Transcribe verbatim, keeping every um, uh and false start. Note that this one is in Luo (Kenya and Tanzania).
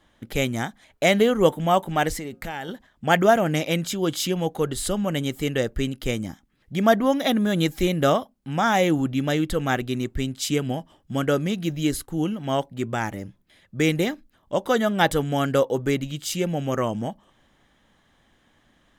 Kenya en riwruok ma ok mar sirkal ma dwarone en chiwo chiemo kod somo ne nyithindo e piny Kenya. Gima duong' en miyo nyithindo ma e udi ma yuto margi ni piny chiemo mondo mi gidhi e skul ma ok gibare. Bende okonyo ng'ato mondo obed gi chiemo moromo.